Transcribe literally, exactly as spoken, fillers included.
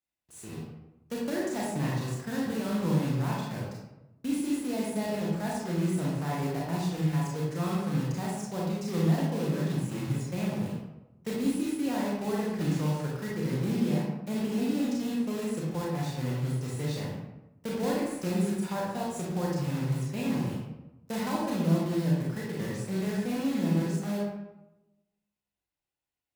The third test match is currently ongoing in Rajkot. B C C I said in a press release on Friday that Ashwin has withdrawn from the test squad due to a medical emergency in his family. The B C C I Board of Control for Cricket in India and the Indian team fully support Ashwin in his decision. The board extends its heartfelt support to him and his family. The health and well-being of the cricketers and their family members are